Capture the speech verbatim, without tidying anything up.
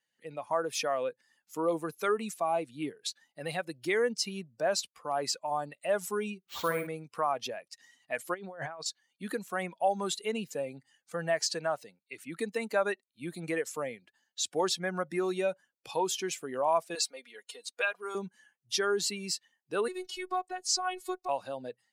in the heart of Charlotte for over thirty-five years, and they have the guaranteed best price on every framing project. At Frame Warehouse, you can frame almost anything for next to nothing. If you can think of it, you can get it framed. Sports memorabilia, posters for your office, maybe your kid's bedroom, jerseys. They'll even cube up that signed football helmet